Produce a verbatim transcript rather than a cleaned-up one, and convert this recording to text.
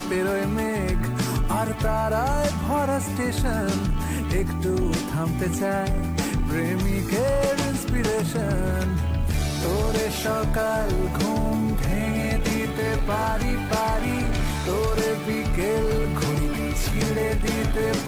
পেরোয় মেঘ আর তারায় ভরা স্টেশন, একটু থামতে চায় প্রেমিকের ইন্সপিরেশন। তোরে সকাল ঘুম ভেঙে দিতে পারি পারি, তোরে বিকেল ঘুম ছিঁড়ে দিতে